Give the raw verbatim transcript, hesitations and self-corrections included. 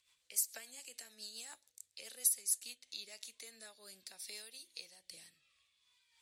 Ezpainak eta mihia erre zaizkit irakiten dagoen kafe hori edatean.